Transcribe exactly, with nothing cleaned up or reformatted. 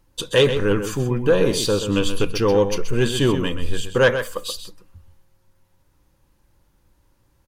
April Fool Day, says Mister George, resuming his breakfast.